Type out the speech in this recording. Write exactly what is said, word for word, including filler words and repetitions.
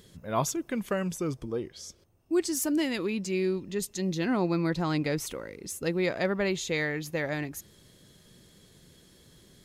It also confirms those beliefs. Which is something that we do just in general when we're telling ghost stories. Like we, everybody shares their own experience.